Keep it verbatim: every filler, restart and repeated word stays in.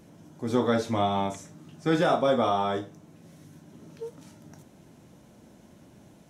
ご紹介します。それじゃあバイバイ。